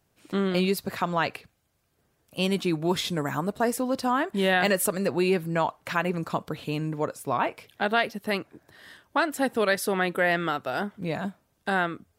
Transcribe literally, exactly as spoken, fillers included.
mm. and you just become like energy whooshing around the place all the time. Yeah. And it's something that we have not, can't even comprehend what it's like. I'd like to think, once I thought I saw my grandmother. Yeah. Um,